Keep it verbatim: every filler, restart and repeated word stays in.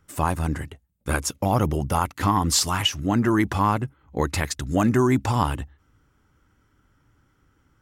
five hundred. That's audible.com slash WonderyPod or text WonderyPod